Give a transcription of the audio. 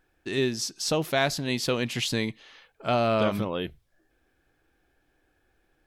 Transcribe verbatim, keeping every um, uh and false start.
is so fascinating, so interesting. Um, Definitely.